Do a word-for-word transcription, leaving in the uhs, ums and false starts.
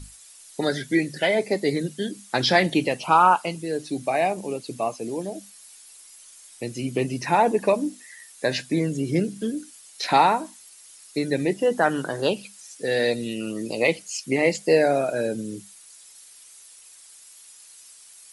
Guck mal, sie spielen Dreierkette hinten. Anscheinend geht der Tah entweder zu Bayern oder zu Barcelona. Wenn sie, wenn sie Tah bekommen, dann spielen sie hinten Tah in der Mitte, dann rechts, ähm, rechts, wie heißt der, ähm,